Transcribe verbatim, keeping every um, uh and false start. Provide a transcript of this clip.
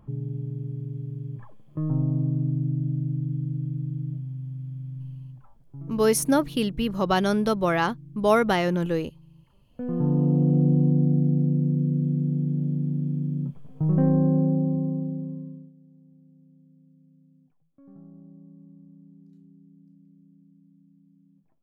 বৈষ্ণৱ শিল্পী ভবানন্দ বৰা বৰবায়নলৈ।